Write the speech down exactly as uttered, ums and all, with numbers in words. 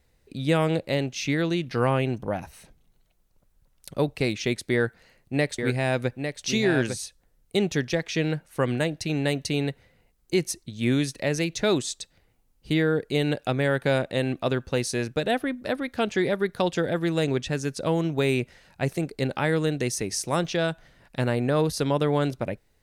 young, and cheerily drawing breath. Okay, Shakespeare. Next we have Next Cheers. We have interjection from nineteen nineteen. It's used as a toast here in America and other places, but every every country, every culture, every language has its own way. I think in Ireland they say sláinte, and I know some other ones, but I